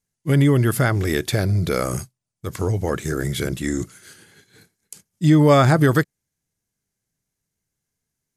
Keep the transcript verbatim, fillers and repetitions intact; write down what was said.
when you and your family attend uh, the parole board hearings and you you uh, have your victim